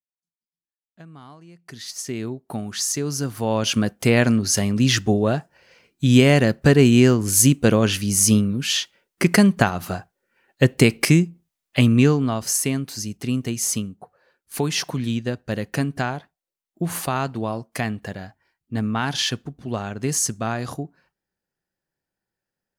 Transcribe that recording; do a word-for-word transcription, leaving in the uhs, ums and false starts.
Amália cresceu com os seus avós maternos em Lisboa e era para eles e para os vizinhos que cantava, até que, em mil novecentos e trinta e cinco, foi escolhida para cantar o Fado Alcântara na marcha popular desse bairro